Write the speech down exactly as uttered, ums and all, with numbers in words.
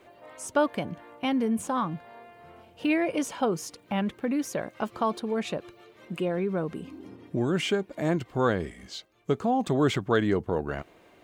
spoken and in song. Here is host and producer of Call to Worship, Gary Roby. Worship and praise. The Call to Worship radio program